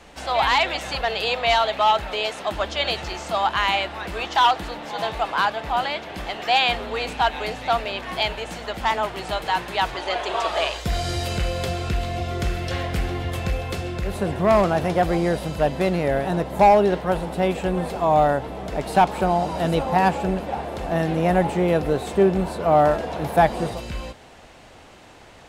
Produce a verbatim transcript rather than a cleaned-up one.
So I received an email about this opportunity, so I reached out to students from other college, and then we start brainstorming, and this is the final result that we are presenting today. This has grown, I think, every year since I've been here, and the quality of the presentations are exceptional, and the passion and the energy of the students are infectious.